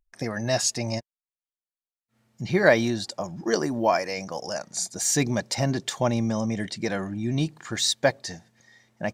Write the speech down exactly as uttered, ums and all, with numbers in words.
they were nesting in. And here I used a really wide angle lens, the Sigma ten to twenty millimeter, to get a unique perspective. And I